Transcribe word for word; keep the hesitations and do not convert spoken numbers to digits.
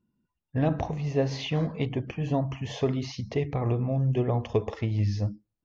L'improvisation est de plus en plus sollicitée par le monde de l'entreprise.